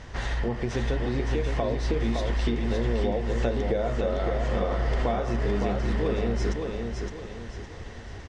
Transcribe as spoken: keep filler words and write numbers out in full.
Uma pista de transdução é falsa, visto que né, o alvo está ligado a, a quase trezentas doenças. doenças.